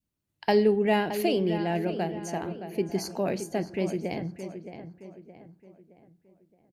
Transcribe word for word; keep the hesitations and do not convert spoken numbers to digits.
Allura fejn hi l-arroganza fid-diskors tal-President?